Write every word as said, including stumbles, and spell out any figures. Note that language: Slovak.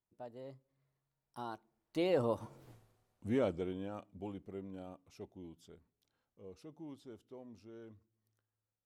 A tie jeho vyjadrenia boli pre mňa šokujúce. Šokujúce v tom, že